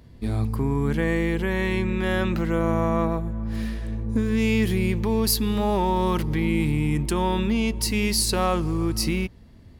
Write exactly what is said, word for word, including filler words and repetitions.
Jacure remembra viribus morbi domiti saluti.